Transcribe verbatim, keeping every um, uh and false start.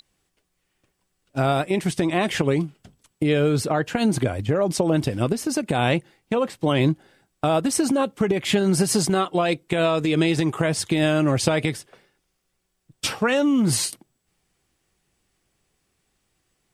Uh, interesting, actually, is our trends guy, Gerald Celente. Now, this is a guy, he'll explain, uh, this is not predictions. This is not like uh, the amazing Kreskin or psychics. Trends